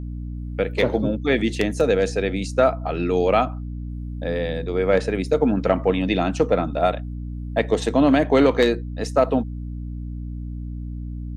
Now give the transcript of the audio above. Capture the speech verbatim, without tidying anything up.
perché certo. comunque Vicenza deve essere vista allora, eh, doveva essere vista come un trampolino di lancio per andare. Ecco, secondo me quello che è stato un